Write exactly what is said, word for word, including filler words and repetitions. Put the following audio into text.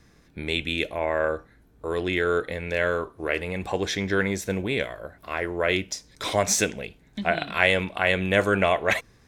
maybe are earlier in their writing and publishing journeys than we are. I write constantly. Mm-hmm. I, I am I am never not writing.